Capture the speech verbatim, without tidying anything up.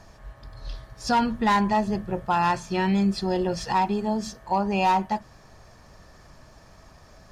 Son plantas de propagación en suelos áridos o de alta